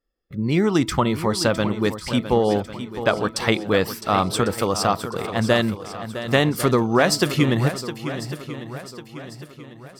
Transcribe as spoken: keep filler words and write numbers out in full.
nearly twenty-four seven with people that we're tight with, um, sort of philosophically. And then, then for the rest of human history,